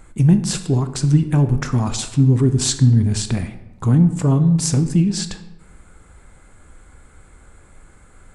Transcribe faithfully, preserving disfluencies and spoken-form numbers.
Immense flocks of the albatross flew over the schooner this day, going from southeast